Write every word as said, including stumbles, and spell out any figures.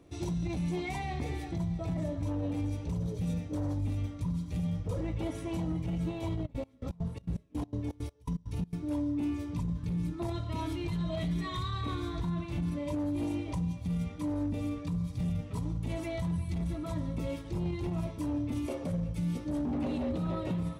para mí, porque sei o que quiero. No ha cambiado en nada mi sentir, aunque me haces mal, te quiero a ti. Mi corazón